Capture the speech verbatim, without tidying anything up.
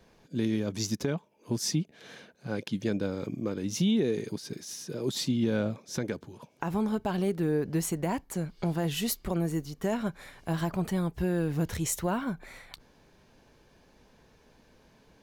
les visiteurs aussi, euh, qui viennent de Malaisie et aussi, aussi euh, Singapour. Avant de reparler de, de ces dates, on va juste pour nos éditeurs euh, raconter un peu votre histoire.